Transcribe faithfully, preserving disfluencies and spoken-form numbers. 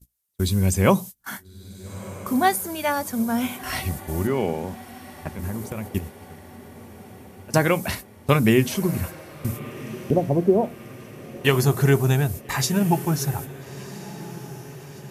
조심히 가세요. 고맙습니다, 정말. 아이, 뭐려. 같은 한국 사람끼리. 자, 그럼 저는 내일 출국이라. 이만 가볼게요. 여기서 그를 보내면 다시는 못 볼 사람.